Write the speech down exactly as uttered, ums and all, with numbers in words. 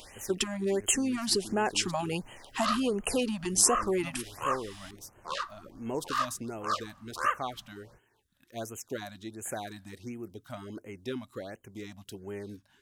So during their two years of matrimony, had he and Katie been separated from uh, most of us know that Mister Koster, as a strategy, decided that he would become a Democrat to be able to win